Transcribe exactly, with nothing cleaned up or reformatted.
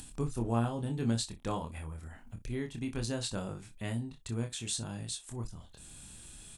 Both the wild and domestic dog, however, appear to be possessed of and to exercise forethought.